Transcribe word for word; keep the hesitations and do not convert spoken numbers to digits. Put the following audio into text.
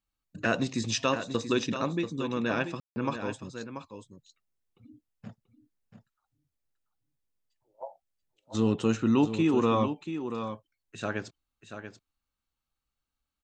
Er hat nicht diesen Status, dass Leute ihn anbeten, sondern er einfach seine Macht ausnutzt. Seine Macht ausnutzt. So, zum Beispiel Loki, so, zum Beispiel oder, Loki oder ich sage jetzt, ich sage jetzt,